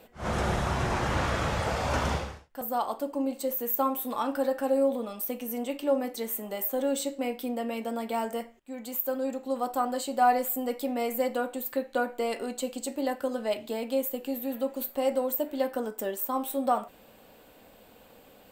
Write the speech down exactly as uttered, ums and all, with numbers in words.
Kaza Atakum ilçesi Samsun-Ankara Karayolu'nun sekizinci kilometresinde Sarı Işık mevkiinde meydana geldi. Gürcistan uyruklu vatandaş idaresindeki M Z dört yüz kırk dört D I çekici plakalı ve G G sekiz yüz dokuz P dorse plakalı tır Samsun'dan